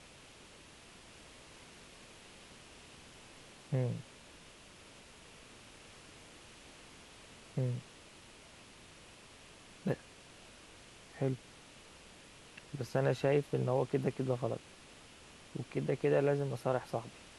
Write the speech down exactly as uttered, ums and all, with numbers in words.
إمم. إمم. ب حلو. بس أنا شايف إن هو كده، كده غلط، وكده، كده لازم أصارح صاحبي.